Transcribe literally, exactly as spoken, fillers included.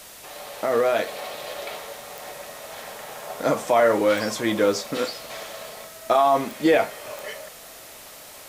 Alright. Oh, fire away, that's what he does. um, yeah.